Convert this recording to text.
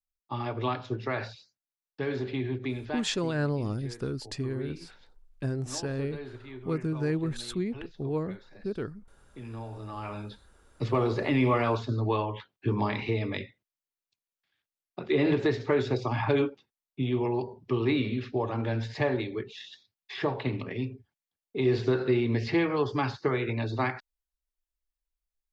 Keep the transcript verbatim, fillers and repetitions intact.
I would like to address those of you who've been Who shall analyze those tears and say whether they were sweet or bitter? In Northern Ireland, as well as anywhere else in the world who might hear me. At the end of this process, I hope you will believe what I'm going to tell you, which, shockingly, is that the materials masquerading as vaccines